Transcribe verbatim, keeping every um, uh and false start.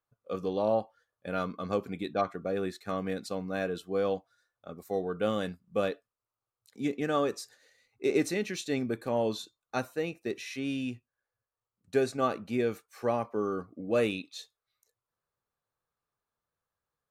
of the law. And I'm, I'm hoping to get Doctor Bailey's comments on that as well uh, before we're done. But, you, you know, it's, it's interesting because I think that she does not give proper weight